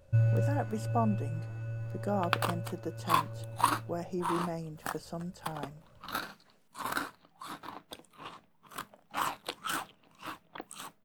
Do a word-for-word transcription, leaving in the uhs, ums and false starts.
Without responding, the guard entered the tent, where he remained for some time.